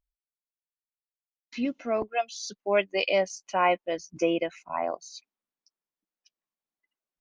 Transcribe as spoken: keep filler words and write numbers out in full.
Few programs support the S type as data files.